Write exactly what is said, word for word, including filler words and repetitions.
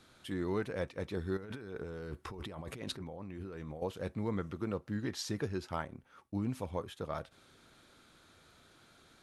I øvrigt, at, at jeg hørte øh, på de amerikanske morgennyheder i morges, at nu er man begyndt at bygge et sikkerhedshegn uden for Højesteret.